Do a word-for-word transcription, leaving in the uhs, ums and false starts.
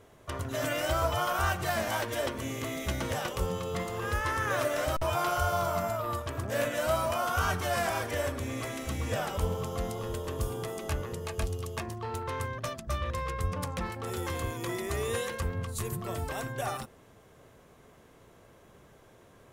Chief Commander.